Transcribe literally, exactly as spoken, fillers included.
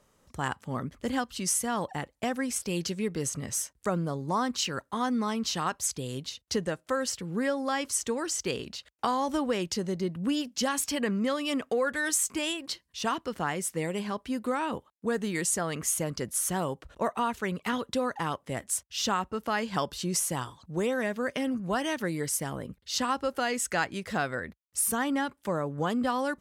platform that helps you sell at every stage of your business. From the launch your online shop stage to the first real-life store stage, all the way to the did we just hit a million orders stage. Shopify's there to help you grow. Whether you're selling scented soap or offering outdoor outfits, Shopify helps you sell. Wherever and whatever you're selling, Shopify's got you covered. Sign up for a one dollar